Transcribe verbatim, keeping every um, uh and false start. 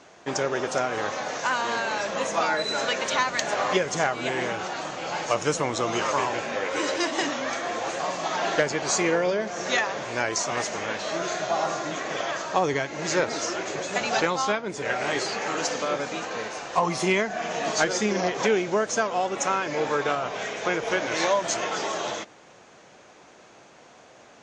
Until everybody gets out of here. Uh, this bar, so like the tavern. Yeah, the tavern. Yeah, yeah. yeah. Well, if this one was gonna be a problem. You guys get to see it earlier? Yeah. Nice. Oh, that's been nice. Oh, they got. Who's this? Channel seven's here. Nice. Oh, he's here? I've seen him. Dude, he works out all the time over at uh, Planet Fitness.